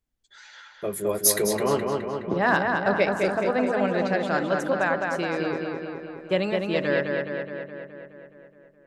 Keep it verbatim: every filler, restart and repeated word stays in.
of what's, of what's going, going on. on. Yeah. yeah. Okay. Okay. So a couple okay, things okay, I wanted to touch on. Let's go back to getting a theater.